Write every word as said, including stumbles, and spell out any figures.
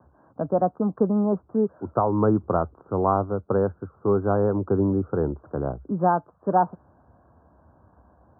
Portanto, era aqui um bocadinho este... O tal meio prato de salada para estas pessoas já é um bocadinho diferente, se calhar. Exato, será...